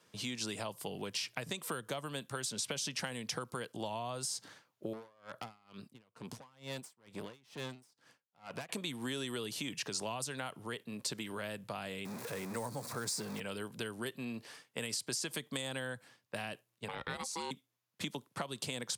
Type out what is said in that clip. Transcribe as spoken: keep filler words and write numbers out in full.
hugely helpful, which I think for a government person, especially trying to interpret laws or um, you know compliance regulations, uh, that can be really, really huge because laws are not written to be read by a, a normal person. You know, they're they're written in a specific manner that you know people probably can't explain